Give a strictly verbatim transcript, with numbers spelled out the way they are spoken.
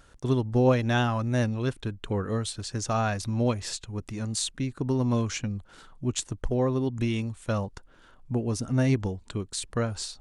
The little boy now and then lifted toward Ursus his eyes moist with the unspeakable emotion which the poor little being felt, but was unable to express.